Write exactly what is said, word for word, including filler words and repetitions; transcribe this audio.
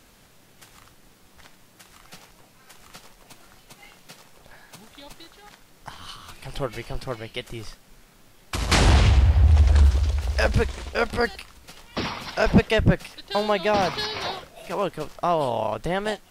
Ah, come toward me, come toward me, get these. Epic, epic, epic, epic. Oh my god. Come on, come. Oh, damn it.